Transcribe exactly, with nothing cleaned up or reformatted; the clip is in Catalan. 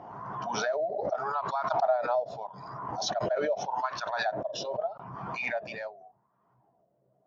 Poseu-ho en una plata per a anar al forn, escampeu-hi el formatge ratllat per sobre i gratineu-ho.